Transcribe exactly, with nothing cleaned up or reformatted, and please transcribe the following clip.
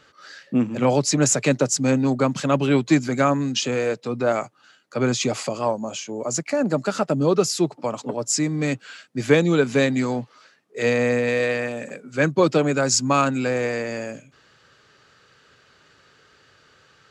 לא רוצים לסכן את עצמנו, גם מבחינה בריאותית, וגם שאתה יודע, קבל איזושהי הפרה או משהו. אז זה כן, גם ככה אתה מאוד עסוק פה, אנחנו רצים מווניו לווניו, ואין פה יותר מדי זמן ל...